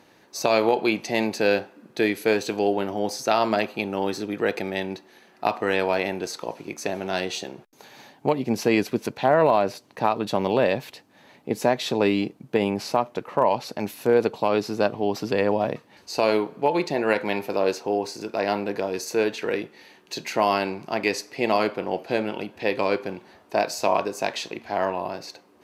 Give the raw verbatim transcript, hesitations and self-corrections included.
So what we tend to do first of all when horses are making a noise is we recommend upper airway endoscopic examination. What you can see is with the paralysed cartilage on the left, it's actually being sucked across and further closes that horse's airway. So what we tend to recommend for those horses that they undergo surgery to try and, I guess, pin open or permanently peg open that side that's actually paralysed.